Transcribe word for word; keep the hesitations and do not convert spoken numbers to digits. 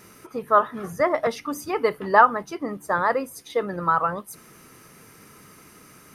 Yefṛeḥ nezzeh acku sya d afella mačči d netta ara yessekcamen meṛṛa isefka.